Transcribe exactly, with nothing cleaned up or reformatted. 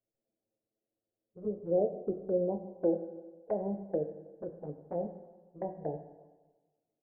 Visuel, cité Marceau, quarante-sept, deux cent trente, Bagdad.